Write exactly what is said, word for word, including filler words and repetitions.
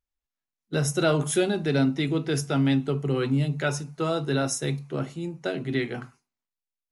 Las traducciones del Antiguo Testamento provenían casi todas de la Septuaginta griega.